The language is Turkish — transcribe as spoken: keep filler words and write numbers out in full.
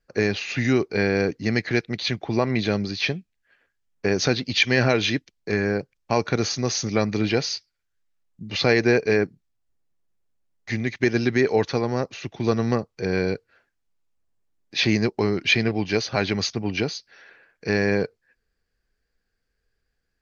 e, suyu e, yemek üretmek için kullanmayacağımız için e, sadece içmeye harcayıp e, halk arasında sınırlandıracağız. Bu sayede e, günlük belirli bir ortalama su kullanımı e, şeyini o şeyini bulacağız, harcamasını bulacağız. E,